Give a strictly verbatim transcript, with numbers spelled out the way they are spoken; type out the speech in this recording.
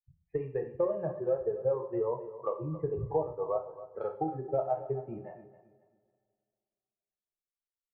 Se inventó en la ciudad de Bell-Ville, provincia de Córdoba, República Argentina.